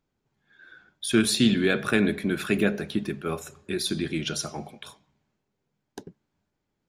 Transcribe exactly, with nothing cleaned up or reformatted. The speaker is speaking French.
Ceux-ci lui apprennent qu'une frégate a quitté Perth et se dirige à sa rencontre.